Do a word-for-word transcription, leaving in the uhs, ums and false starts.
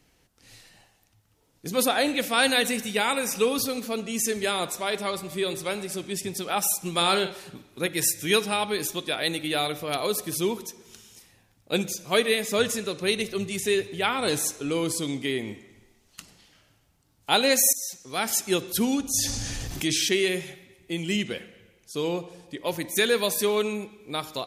Ist mir so eingefallen, als ich die Jahreslosung von diesem Jahr zweitausendvierundzwanzig so ein bisschen zum ersten Mal registriert habe. Es wird ja einige Jahre vorher ausgesucht. Und heute soll es in der Predigt um diese Jahreslosung gehen. Alles, was ihr tut, geschehe in Liebe. So die offizielle Version nach der